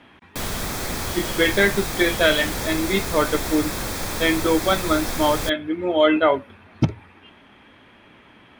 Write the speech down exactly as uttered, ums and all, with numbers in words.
It's better to stay silent and be thoughtful than to open one's mouth and remove all doubt.